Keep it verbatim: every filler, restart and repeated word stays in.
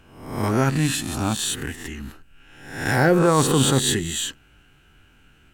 Pagātnieks nācis pretīm. Ēvdēls tam sacījis: